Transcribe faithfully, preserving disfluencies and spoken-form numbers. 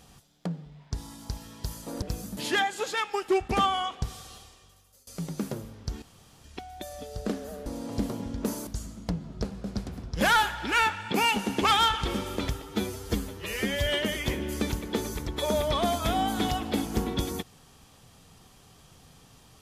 Jesus é muito bom. Ele é muito bom. Yeah. Oh, oh, oh.